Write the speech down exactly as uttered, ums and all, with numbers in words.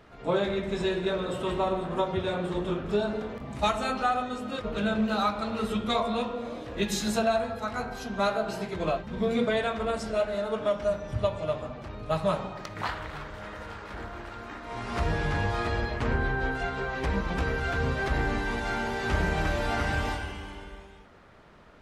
Koya yetkazadigan ustozlarimiz, murabbiylarimiz o'tiribdi. Farzandlarimizni bilimli, aqlli, zukko qilib yetishtirsalari faqat shu marra bizniki bo'ladi. Bugungi bayram bilan sizlarni yana bir marta qutlab qolaman. Rahmat.